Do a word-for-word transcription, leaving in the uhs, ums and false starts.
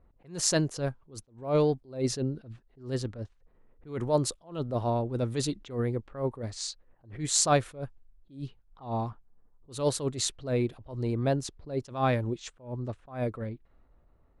In the centre was the royal blazon of Elizabeth, who had once honoured the hall with a visit during a progress, and whose cipher, E R, was also displayed upon the immense plate of iron which formed the fire grate.